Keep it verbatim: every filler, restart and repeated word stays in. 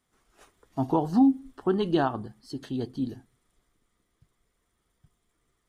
Encore vous, prenez garde! s'écria-t-il.